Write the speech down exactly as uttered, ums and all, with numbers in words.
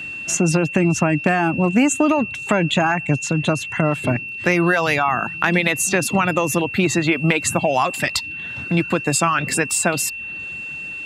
Or things like that. Well, these little fur jackets are just perfect. They really are. I mean, it's just one of those little pieces. It makes the whole outfit when you put this on because it's so